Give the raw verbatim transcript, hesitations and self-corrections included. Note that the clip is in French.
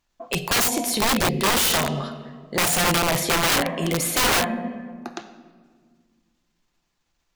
est constituée de deux chambres, l'Assemblée nationale et le Sénat.